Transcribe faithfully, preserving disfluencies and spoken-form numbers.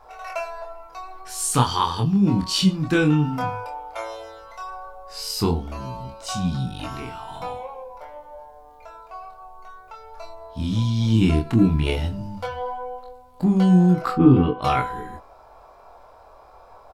洒木青灯送寂寥，一夜不眠孤客耳。